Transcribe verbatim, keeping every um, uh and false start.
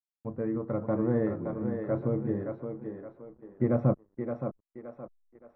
como te digo, tratar de, en caso de que quieras, quieras, quieras, quieras